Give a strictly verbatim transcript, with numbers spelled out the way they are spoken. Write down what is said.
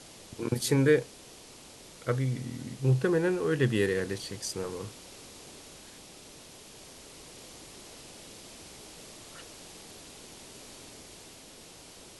Bunun içinde abi muhtemelen öyle bir yere yerleşeceksin ama.